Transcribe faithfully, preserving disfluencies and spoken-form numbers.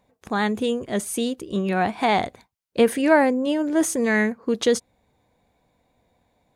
planting a seed in your head. If you are a new listener who just